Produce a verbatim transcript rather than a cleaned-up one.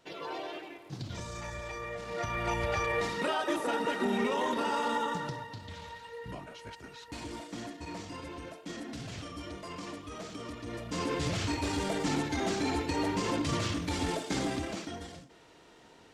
Ràdio Santa Coloma. Bones festes.